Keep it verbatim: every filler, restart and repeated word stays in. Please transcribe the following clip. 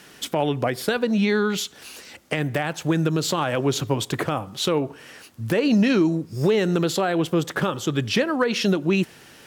It's followed by seven years, and that's when the Messiah was supposed to come. So they knew when the Messiah was supposed to come. So the generation that we